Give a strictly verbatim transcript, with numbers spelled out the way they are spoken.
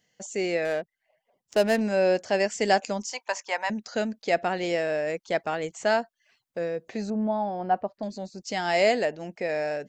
C'est, euh, ça a même euh, traversé l'Atlantique parce qu'il y a même Trump qui a parlé, euh, qui a parlé de ça, euh, plus ou moins en apportant son soutien à elle. Donc, euh,